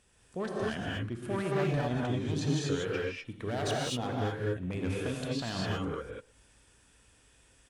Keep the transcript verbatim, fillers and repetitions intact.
Fourth time, before he lay down to use his courage, he grasped the knocker and made a faint sound with it.